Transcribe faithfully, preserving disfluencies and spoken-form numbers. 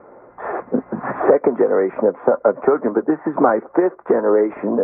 second generation of, of children, but this is my fifth generation